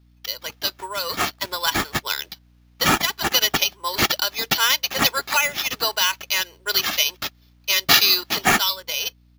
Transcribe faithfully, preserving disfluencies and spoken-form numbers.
like the growth and the lessons learned. This step is going to take most of your time because it requires you to go back and really think and to consolidate